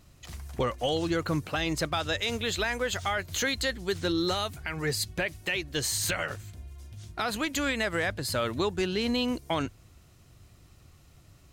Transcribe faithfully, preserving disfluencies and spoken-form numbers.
where all your complaints about the English language are treated with the love and respect they deserve. As we do in every episode, we'll be leaning on